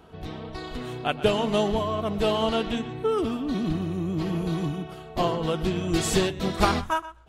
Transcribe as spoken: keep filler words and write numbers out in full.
I don't know what I'm gonna do. All I do is sit and cry.